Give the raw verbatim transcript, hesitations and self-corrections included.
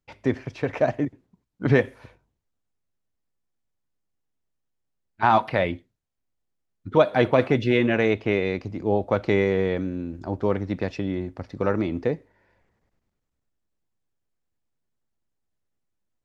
per cercare di... Beh, ah, ok. Tu hai hai qualche genere che, che ti- o qualche mm, autore che ti piace di- particolarmente?